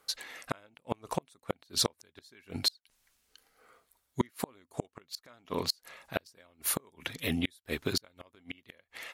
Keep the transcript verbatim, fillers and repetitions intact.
and on the consequences of their decisions. We follow corporate scandals as they unfold in newspapers and other media,